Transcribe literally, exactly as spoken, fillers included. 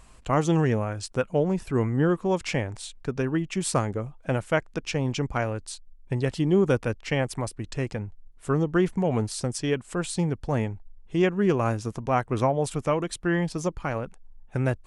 Tarzan realized that only through a miracle of chance could they reach Usanga and effect the change in pilots, and yet he knew that that chance must be taken, for in the brief moments since he had first seen the plane, he had realized that the Black was almost without experience as a pilot, and that